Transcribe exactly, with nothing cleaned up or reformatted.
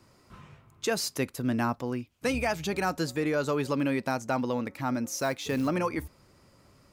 Just stick to Monopoly. Thank you guys for checking out this video. As always, let me know your thoughts down below in the comments section. Let me know what your